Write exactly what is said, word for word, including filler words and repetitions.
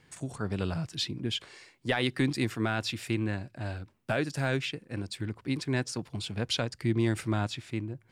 vroeger willen laten zien. Dus ja, je kunt informatie vinden uh, buiten het huisje. En natuurlijk op internet, op onze website kun je meer informatie vinden.